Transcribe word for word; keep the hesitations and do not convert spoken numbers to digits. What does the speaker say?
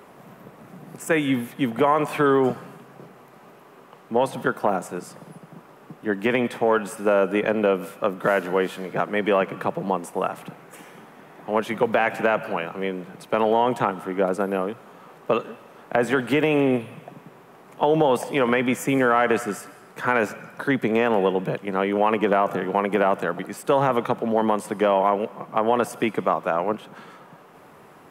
Let's say you've, you've gone through most of your classes. You're getting towards the, the end of, of graduation. You got maybe like a couple months left. I want you to go back to that point. I mean, it's been a long time for you guys, I know. But as you're getting almost, you know, maybe senioritis is kind of creeping in a little bit. You know, you want to get out there, you want to get out there, but you still have a couple more months to go. I, I want to speak about that. I want you,